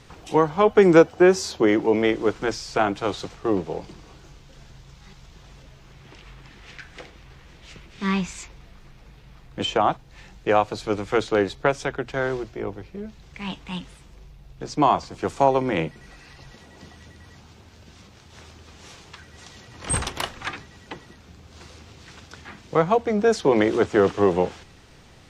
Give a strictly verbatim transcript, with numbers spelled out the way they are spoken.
We're hoping that this suite will meet with Miss Santos' approval. Nice. Miss Schott, the office for the First Lady's press secretary would be over here. Great, thanks. Miss Moss, if you'll follow me. We're hoping this will meet with your approval.